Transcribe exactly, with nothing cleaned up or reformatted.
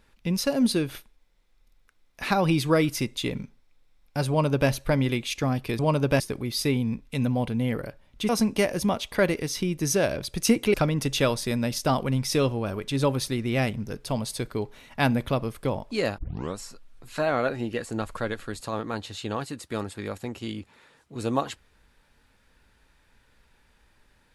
In terms of how he's rated, Jim, as one of the best Premier League strikers, one of the best that we've seen in the modern era, he doesn't get as much credit as he deserves, particularly come into Chelsea and they start winning silverware, which is obviously the aim that Thomas Tuchel and the club have got. Yeah, that's fair. I don't think he gets enough credit for his time at Manchester United, to be honest with you. I think he was a much